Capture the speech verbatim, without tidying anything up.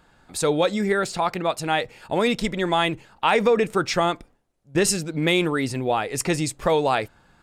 So what you hear us talking about tonight, I want you to keep in your mind, I voted for Trump. This is the main reason why. It's because he's pro-life.